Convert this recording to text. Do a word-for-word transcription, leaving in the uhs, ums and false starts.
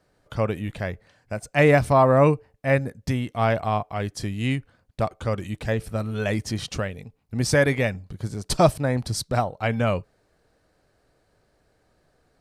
co dot U K. That's A F R O N D I R I T U dot co dot U K for the latest training. Let me say it again because it's a tough name to spell, I know.